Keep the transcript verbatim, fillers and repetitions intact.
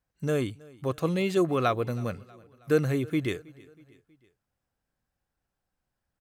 नै बथलनै जौबो लाबोदोंमोन, दोनहै फैदो।